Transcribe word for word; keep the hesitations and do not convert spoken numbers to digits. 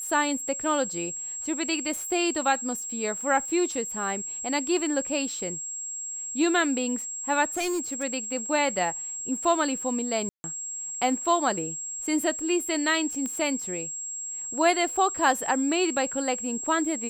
science technology to predict the state of atmosphere for a future time and a given location. Human beings have attempted to predict the weather informally for millennia, and formally since at least the nineteenth century. Weather forecasts are made by collecting quantitative